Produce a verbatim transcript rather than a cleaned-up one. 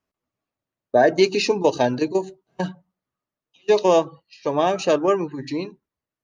بعد یکیشون با خنده گفت اه حاج آقا شما هم شلوار میپوشین؟